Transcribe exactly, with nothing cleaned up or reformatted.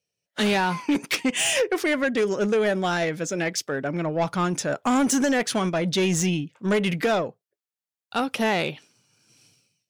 Yeah. If we ever do Luann Live as an expert, I'm going to walk on to, on to the next one by Jay-Z. I'm ready to go. Okay.